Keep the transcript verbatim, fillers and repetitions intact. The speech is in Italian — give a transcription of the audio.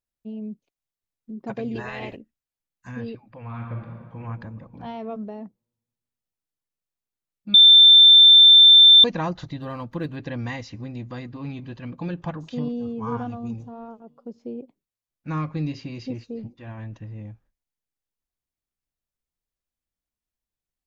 i, i capelli capelli neri. neri. Eh sì, Sì, un po' macabro, un po' macabro come. eh vabbè. Poi tra l'altro ti durano pure due o tre mesi, quindi vai ogni due o tre mesi, come il parrucchiere Sì, normale, durano un quindi. sacco, sì. No, quindi sì, Sì, sì, sì, sì. sinceramente sì.